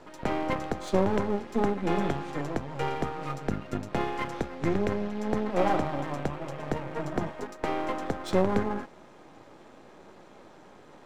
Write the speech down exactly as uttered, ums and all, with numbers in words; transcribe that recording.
so beautiful. You are so